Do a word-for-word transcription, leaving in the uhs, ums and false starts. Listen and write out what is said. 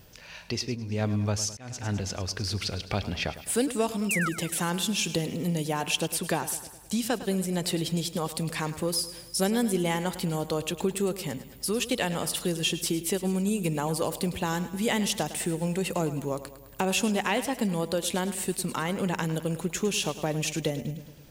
Deswegen, wir haben was ganz anderes ausgesucht als Partnerschaft. Fünf Wochen sind die texanischen Studenten in der Jadestadt zu Gast. Die verbringen sie natürlich nicht nur auf dem Campus, sondern sie lernen auch die norddeutsche Kultur kennen. So steht eine ostfriesische Teezeremonie genauso auf dem Plan wie eine Stadtführung durch Oldenburg. Aber schon der Alltag in Norddeutschland führt zum einen oder anderen Kulturschock bei den Studenten.